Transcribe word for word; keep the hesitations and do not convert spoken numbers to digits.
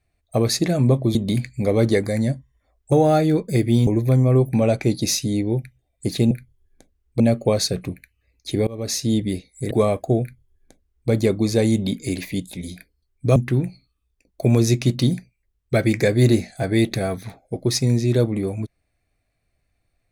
Abasiraamu bakuza Eid nga bajaganya, bawaayo ebintu oluvannyuma lw'okumalako ekisiibo eky'ennaku asatu kye baba basiibye era gwako bajaguza Eid el-Fitr. Bantu ku muzikiti babigabire abeetaavu okusinziira buli omu